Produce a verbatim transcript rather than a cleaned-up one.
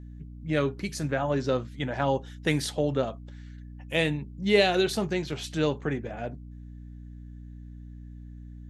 you know, peaks and valleys of, you know, how things hold up. And yeah, there's some things that are still pretty bad.